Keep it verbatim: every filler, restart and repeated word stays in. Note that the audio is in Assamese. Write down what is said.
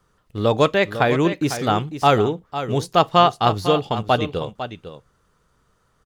লগতে খাইৰুল ইছলাম আৰু মুস্তাফা আফজল সম্পাদিত